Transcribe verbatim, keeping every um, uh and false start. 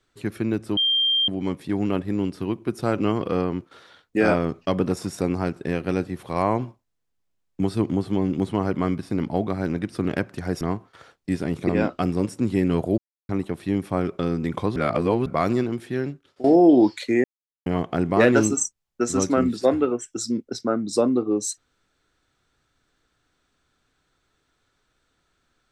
findet, so, wo man vierhundert hin und zurück bezahlt, ne? Ähm, Ja, äh, aber das ist dann halt eher relativ rar. Muss, muss man, muss man halt mal ein bisschen im Auge halten. Da gibt es so eine App, die heißt, na, die ist eigentlich ganz. ja. Ansonsten hier in Europa kann ich auf jeden Fall äh, den Kosovo, also Albanien empfehlen. Oh, okay. Ja, Ja, das Albanien ist, das ist sollte mal ein nicht sein. besonderes, ist, ist mal ein besonderes